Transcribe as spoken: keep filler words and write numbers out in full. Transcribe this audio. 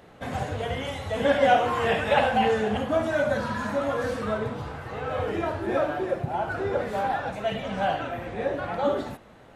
Jadi jadi dia lupa dia dah sisi semua dia sekali. Kita lihat.